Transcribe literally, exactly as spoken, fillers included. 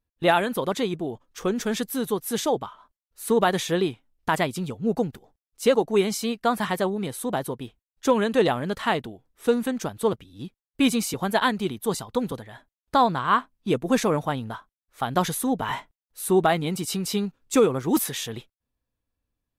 俩人走到这一步，纯纯是自作自受罢了。苏白的实力，大家已经有目共睹。结果顾妍希刚才还在污蔑苏白作弊，众人对两人的态度纷纷转做了鄙夷。毕竟喜欢在暗地里做小动作的人，到哪也不会受人欢迎的。反倒是苏白，苏白年纪轻轻就有了如此实力。